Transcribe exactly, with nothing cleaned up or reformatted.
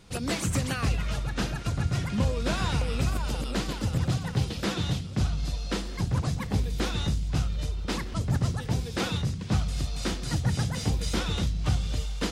The mix tonight. More love.